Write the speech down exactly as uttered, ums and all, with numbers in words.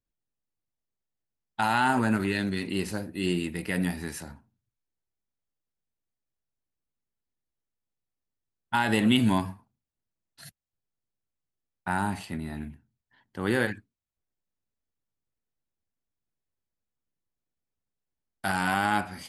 Ah, bueno, bien, bien. ¿Y esa, y de qué año es esa? Ah, del mismo. Ah, genial. Te voy a ver. Ah, pues